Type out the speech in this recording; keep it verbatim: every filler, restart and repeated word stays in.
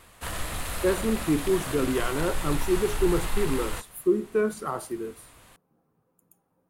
És un tipus de liana amb fulles comestibles, fruites àcides.